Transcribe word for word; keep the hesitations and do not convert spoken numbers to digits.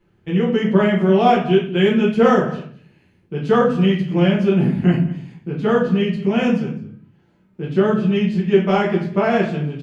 And you'll be praying for a lot in the church. The church needs cleansing. The church needs cleansing. The church needs to get back its passion.